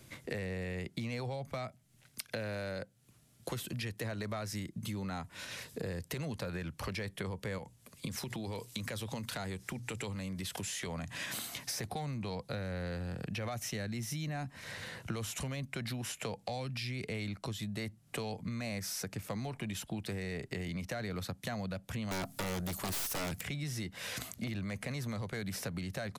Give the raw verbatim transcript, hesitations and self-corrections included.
Eh, in Europa eh, questo getterà le basi di una eh, tenuta del progetto europeo in futuro, in caso contrario tutto torna in discussione. Secondo eh, Giavazzi e Alesina lo strumento giusto oggi è il cosiddetto M E S, che fa molto discutere eh, in Italia, lo sappiamo da prima eh, di questa crisi, il meccanismo europeo di stabilità, il